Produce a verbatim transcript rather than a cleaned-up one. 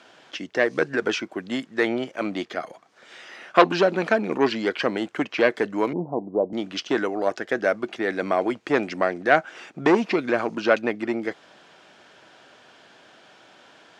چی تایبەت لە بەشی کوردی دەنگی ئەمریکاوە. هەڵبژاردنەکانی ڕۆژی یەکشەمەی تورکیا کە دووەمین هەڵبژاردننی گشتیە لە وڵاتەکەدا بکرێت لە ماوەی پێنج مانگدا بە هیچێک لە هەڵبژاردنە گرنگە